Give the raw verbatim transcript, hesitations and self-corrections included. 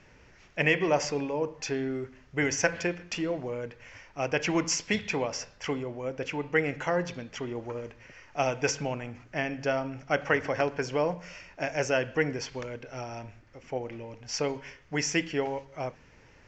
Enable us, O Lord, to be receptive to your word, uh, that you would speak to us through your word, that you would bring encouragement through your word uh, this morning. And um, I pray for help as well uh, as I bring this word uh, forward, Lord. So we seek your uh,